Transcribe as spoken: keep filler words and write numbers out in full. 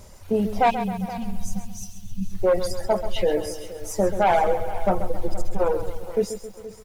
The Italian teams, their sculptures survive from the destroyed crystals.